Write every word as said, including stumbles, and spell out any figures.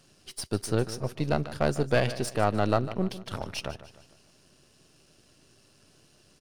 Gerichtsbezirks auf die Landkreise Berchtesgadener Land und Traunstein.